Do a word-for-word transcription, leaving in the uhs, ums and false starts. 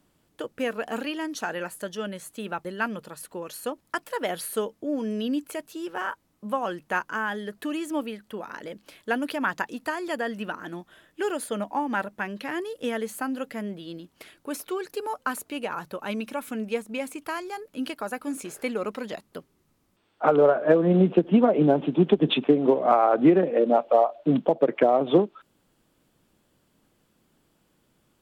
per rilanciare la stagione estiva dell'anno trascorso attraverso un'iniziativa volta al turismo virtuale. L'hanno chiamata Italia dal divano. Loro sono Omar Pancani e Alessandro Candini. Quest'ultimo ha spiegato ai microfoni di S B S Italian in che cosa consiste il loro progetto. Allora, è un'iniziativa innanzitutto che ci tengo a dire è nata un po' per caso.